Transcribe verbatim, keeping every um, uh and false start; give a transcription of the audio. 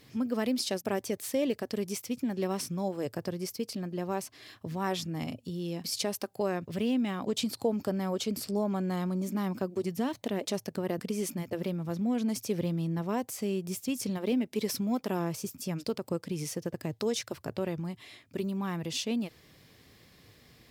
Мы говорим сейчас про те цели, которые действительно для вас новые, которые действительно для вас важные. И сейчас такое время очень скомканное, очень сломанное. Мы не знаем, как будет завтра. Часто говорят, кризисное — это время возможностей, время инноваций. Действительно, время пересмотра систем. Что такое кризис? Это такая точка, в которой мы принимаем решения.